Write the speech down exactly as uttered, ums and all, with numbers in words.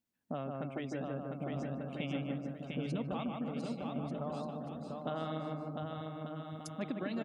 uh, countries and uh, countries and kings. There's no problem. There's no problem. Um, um, I could bring up